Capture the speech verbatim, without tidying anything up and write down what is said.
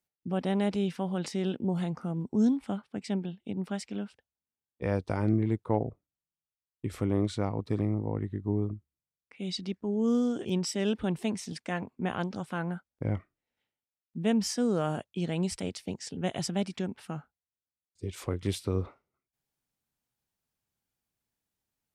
Hvordan er det i forhold til, må han komme udenfor, for eksempel i den friske luft? Ja, der er en lille gård i forlængelse af afdelingen, hvor de kan gå ud. Okay, så de boede i en celle på en fængselsgang med andre fanger? Ja. Hvem sidder i Ringe Statsfængsel? Hvad, altså, hvad er de dømt for? Det er et frygteligt sted.